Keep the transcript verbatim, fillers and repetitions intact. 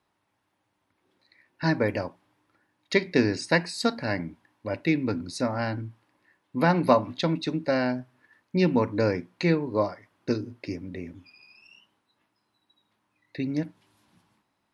Hai bài đọc trích từ sách Xuất Hành và Tin Mừng Gioan vang vọng trong chúng ta như một lời kêu gọi tự kiểm điểm. Thứ nhất,